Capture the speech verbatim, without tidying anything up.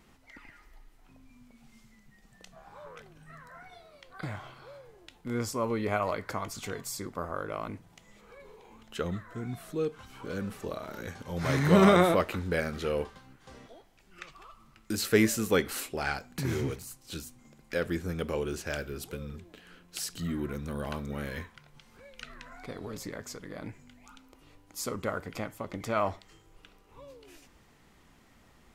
This level you had to like concentrate super hard on. Jump and flip and fly. Oh my god, fucking Banjo. His face is like flat too. It's just everything about his head has been skewed in the wrong way. Okay, where's the exit again? It's so dark I can't fucking tell.